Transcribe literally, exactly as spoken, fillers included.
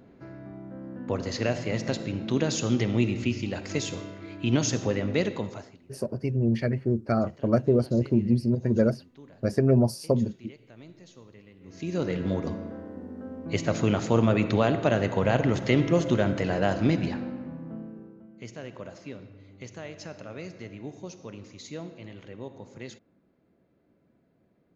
Por desgracia, estas pinturas son de muy difícil acceso y no se pueden ver con facilidad. سقطتني مش عارف ايه بتاع طلعت لي رسمه قالت لي دي زميلتك ده رسم راسم لي مصاصات directamente sobre el enlucido del muro. Esta fue una forma habitual para decorar los templos durante la Edad Media. Esta decoración está hecha a través de dibujos por incisión en el revoco fresco.